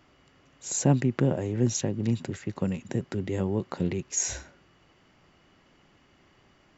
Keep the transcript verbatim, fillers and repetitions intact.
some people are even struggling to feel connected to their work colleagues